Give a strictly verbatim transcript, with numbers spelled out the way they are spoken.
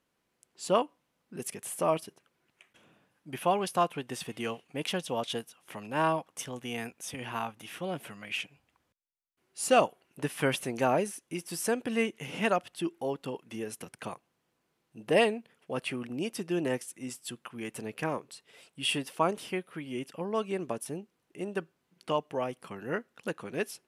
So, let's get started. Before we start with this video, make sure to watch it from now till the end so you have the full information. So, the first thing, guys, is to simply head up to autods dot com. Then, what you will need to do next is to create an account. You should find here create or login button in the top right corner, click on it.